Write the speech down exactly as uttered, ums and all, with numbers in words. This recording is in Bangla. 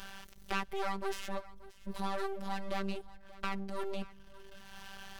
তাতে অবশ্য ভরং ভণ্ডামি আর দুর্নীতি